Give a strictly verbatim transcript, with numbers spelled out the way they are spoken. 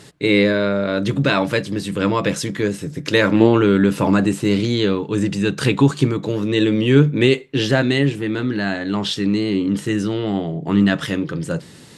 Et euh, du coup, bah, en fait, je me suis vraiment aperçu que c'était clairement le, le format des séries euh, aux épisodes très courts qui me convenait le mieux. Mais jamais je vais même la, l'enchaîner une saison en, en une après-midi comme ça.